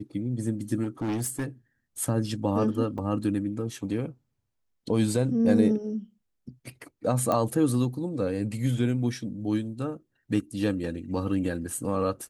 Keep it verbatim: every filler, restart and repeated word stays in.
Gibi. Bizim bitirme projesi de sadece Hı hı. baharda, bahar döneminde açılıyor. O yüzden yani Hmm. aslında altı ay uzadı okulum da yani bir yüz dönem boşun, boyunda bekleyeceğim yani baharın gelmesini. O ara